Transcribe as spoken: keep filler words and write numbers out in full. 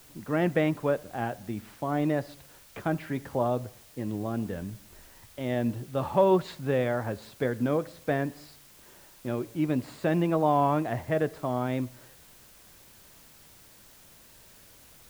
grand banquet at the finest country club in London, and the host there has spared no expense, you know, even sending along ahead of time